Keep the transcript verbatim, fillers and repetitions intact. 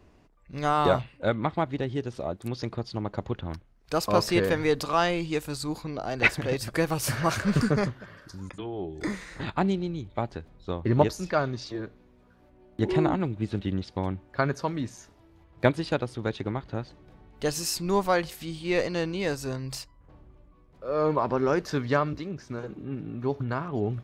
Ja. ja. Äh, mach mal wieder hier das. Du musst den kurz nochmal kaputt hauen. Das passiert, okay. wenn wir drei hier versuchen, ein Let's Play Together zu machen. So. Ah, nee, nee, nee, warte. So. Die Mobs jetzt. sind gar nicht hier. Ja, keine uh. Ahnung, wieso die nicht spawnen. Keine Zombies. Ganz sicher, dass du welche gemacht hast? Das ist nur, weil wir hier in der Nähe sind. Ähm, aber Leute, wir haben Dings, ne? Doch Nahrung.